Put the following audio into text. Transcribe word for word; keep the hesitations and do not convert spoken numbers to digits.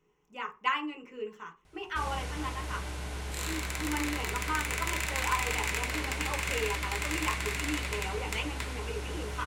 อยากได้เงินคืนค่ะไม่เอาอะไรทั้งนั้นนะคะคือมันเหนื่อยมากๆแล้วก็มาเจออะไรแบบนี้คือมันไม่โอเคอะค่ะแล้วก็ไม่อยากอยู่ที่นี่แล้วอยากได้เงินคืนอยากไปอยู่ที่อื่นค่ะ